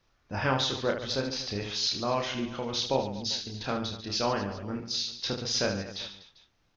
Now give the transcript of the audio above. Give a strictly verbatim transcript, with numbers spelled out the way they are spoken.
The House of Representatives largely corresponds, in terms of design elements, to the Senate.